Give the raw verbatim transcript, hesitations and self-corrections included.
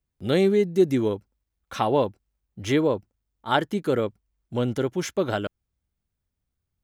नैवेद्य दिवप, खावप, जेवप, आरती करप, मंत्रपुश्प घालप.